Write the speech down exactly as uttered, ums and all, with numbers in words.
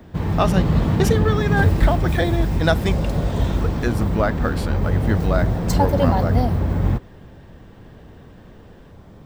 I was like, is it really that complicated? And I think as a black person, like if you're black, 차들이 많네.